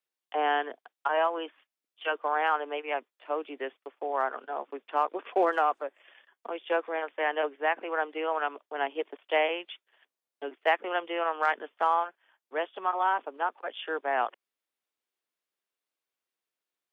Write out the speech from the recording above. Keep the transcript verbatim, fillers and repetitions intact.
And I always joke around, and maybe I've told you this before. I don't know if we've talked before or not, but I always joke around and say I know exactly what I'm doing when I'm when I hit the stage. I know exactly what I'm doing when I'm writing a song. The rest of my life, I'm not quite sure about.